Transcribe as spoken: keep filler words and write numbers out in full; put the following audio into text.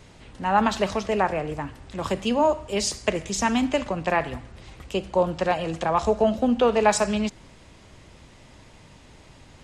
Nada más lejos de la realidad. El objetivo es precisamente el contrario, que contra el trabajo conjunto de las administraciones